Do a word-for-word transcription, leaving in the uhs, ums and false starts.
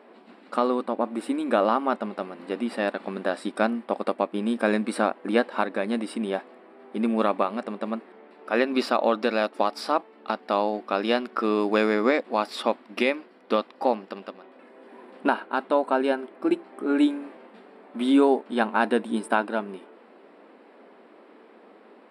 Kalau top up di sini nggak lama teman-teman. Jadi saya rekomendasikan toko top up ini. Kalian bisa lihat harganya di sini ya. Ini murah banget teman-teman. Kalian bisa order lewat WhatsApp atau kalian ke w w w titik whatshopgame titik com teman-teman. Nah, atau kalian klik link bio yang ada di Instagram nih.